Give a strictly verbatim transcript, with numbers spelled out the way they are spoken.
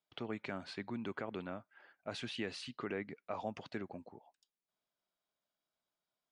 Le Portoricain Segundo Cardona, associé à six collègues, a remporté le concours.